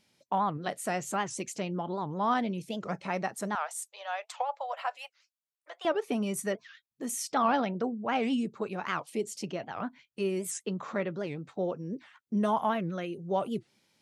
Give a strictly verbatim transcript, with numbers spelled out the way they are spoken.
on, let's say, a size sixteen model online, and you think, okay, that's a nice, you know, top or what have you. But the other thing is that the styling, the way you put your outfits together is incredibly important. Not only what you